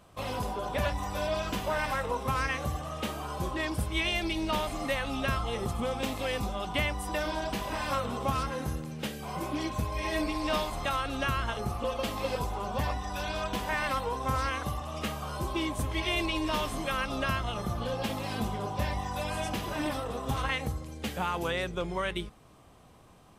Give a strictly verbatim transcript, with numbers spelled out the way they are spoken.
I am ready.